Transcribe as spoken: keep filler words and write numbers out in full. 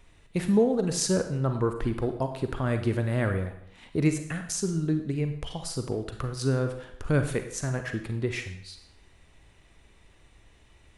If more than a certain number of people occupy a given area, it is absolutely impossible to preserve perfect sanitary conditions.